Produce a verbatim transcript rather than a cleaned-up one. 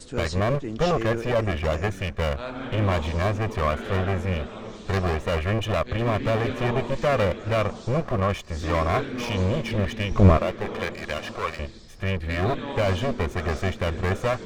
Beckman, până-ți adejează sită. Imaginează-ți o astfel de zi. Trebuie să ajungi la prima ta lecție de chitară, dar nu cunoști zona și nici nu știi cum arată clădirea școlii. Street View te ajută să găsești adresa